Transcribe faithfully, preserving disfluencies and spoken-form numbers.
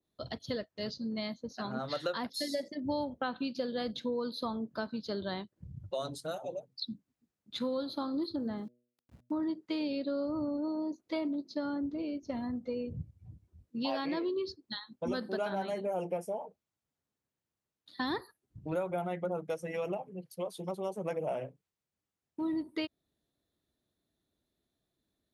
तो अच्छे लगते हैं सुनने ऐसे हाँ सॉन्ग। मतलब आजकल जैसे वो काफी चल रहा है, झोल सॉन्ग काफी चल रहा है। कौन सा वाला? झोल सॉन्ग नहीं सुना है? उड़ते रोज तेनु चांदे चांदे, ये आगे गाना भी नहीं सुना है? मतलब मत पूरा बताना गाना एक ये। बार हल्का सा, हाँ। पूरा गाना एक बार हल्का सा, ये वाला मुझे थोड़ा सुना सुना सा लग रहा है। उड़ते